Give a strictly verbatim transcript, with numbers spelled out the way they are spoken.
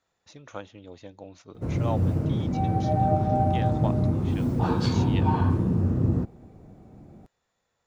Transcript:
星传讯有限公司是澳门第一间提供电话通讯服务企业。